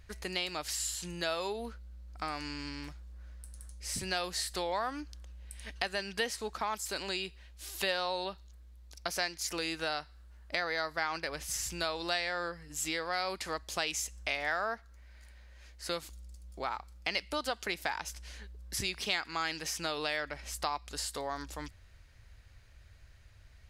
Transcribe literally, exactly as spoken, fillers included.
with the name of Snow, um, Snowstorm, and then this will constantly fill essentially the area around it with snow layer zero to replace air. So if, wow, and it builds up pretty fast, so you can't mine the snow layer to stop the storm from